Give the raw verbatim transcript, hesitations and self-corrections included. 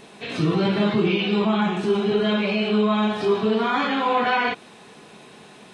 Sugatha പുരികുവാൻ സുഗതമേകുവാൻ സുഖാനോടായി